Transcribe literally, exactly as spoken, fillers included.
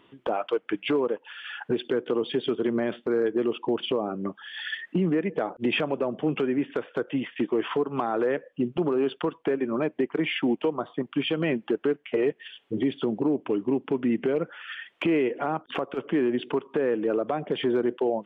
il dato è peggiore rispetto allo stesso trimestre dello scorso anno. In verità, diciamo da un punto di vista statistico e formale, il numero degli sportelli non è decresciuto, ma semplicemente perché esiste un gruppo, il gruppo BPER, che ha fatto aprire degli sportelli alla Banca Cesare Ponti